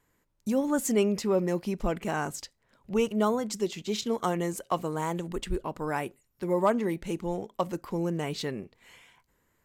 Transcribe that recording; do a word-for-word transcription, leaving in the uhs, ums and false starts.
You're listening to a Milky podcast. We acknowledge the traditional owners of the land of which we operate, the Wurundjeri people of the Kulin Nation.